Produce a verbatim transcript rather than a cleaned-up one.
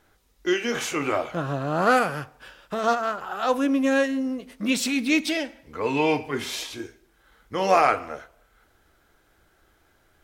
Иди сюда. Ага. А, а вы меня не съедите? Глупости. Ну ладно.